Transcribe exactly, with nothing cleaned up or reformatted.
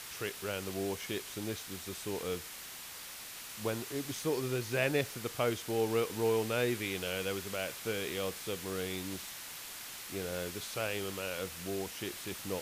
trip around the warships, and this was the sort of when it was sort of the zenith of the post-war Royal Navy. You know, there was about thirty odd submarines. You know, the same amount of warships, if not